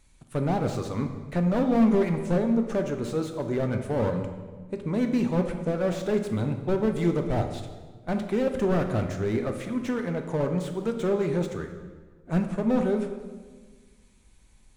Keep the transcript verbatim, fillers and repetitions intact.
Fanaticism can no longer inflame the prejudices of the uninformed. It may be hoped that our statesmen will review the past and give to our country a future in accordance with its early history and promotive